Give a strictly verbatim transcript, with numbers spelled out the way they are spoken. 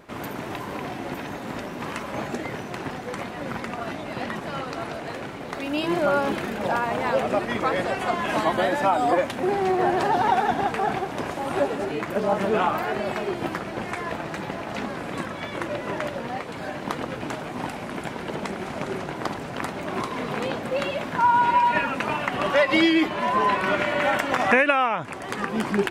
We need to, uh, yeah, process Ready! Taylor!